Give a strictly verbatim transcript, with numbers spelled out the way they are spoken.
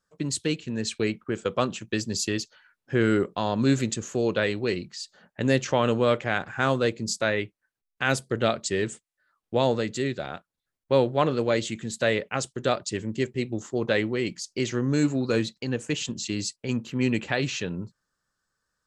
been speaking this week with a bunch of businesses who are moving to four day weeks, and they're trying to work out how they can stay as productive while they do that. Well, one of the ways you can stay as productive and give people four day weeks is remove all those inefficiencies in communication